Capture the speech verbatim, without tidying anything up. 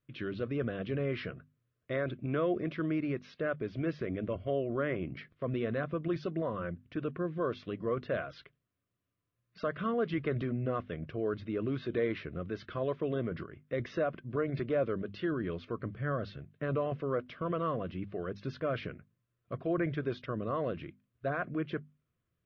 features of the imagination, and no intermediate step is missing in the whole range, from the ineffably sublime to the perversely grotesque. Psychology can do nothing towards the elucidation of this colorful imagery except bring together materials for comparison and offer a terminology for its discussion. According to this terminology, that which